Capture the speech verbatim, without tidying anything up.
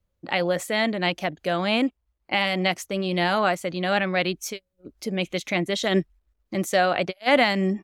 I listened and I kept going. And next thing you know, I said, you know what, I'm ready to to make this transition. And so I did. And